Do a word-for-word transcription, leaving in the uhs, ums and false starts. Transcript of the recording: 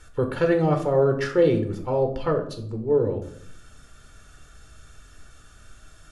for cutting off our trade with all parts of the world,